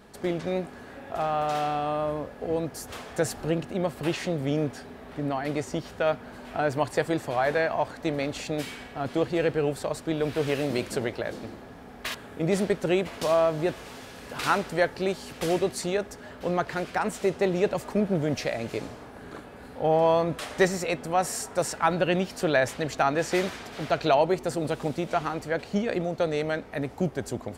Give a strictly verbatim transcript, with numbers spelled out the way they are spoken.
bilden äh, und das bringt immer frischen Wind, die neuen Gesichter. Äh, es macht sehr viel Freude, auch die Menschen äh, durch ihre Berufsausbildung, durch ihren Weg zu begleiten. In diesem Betrieb äh, wird handwerklich produziert und man kann ganz detailliert auf Kundenwünsche eingehen. Und das ist etwas, das andere nicht zu leisten imstande sind. Und da glaube ich, dass unser Konditorhandwerk hier im Unternehmen eine gute Zukunft hat.